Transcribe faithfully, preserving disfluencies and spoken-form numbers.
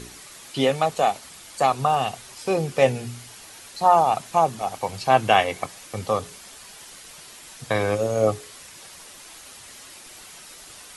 เพี้ยนมาจากจาม่าซึ่งเป็นผ้าผ้าบ่าของชาติใดครับคุณต้นเออ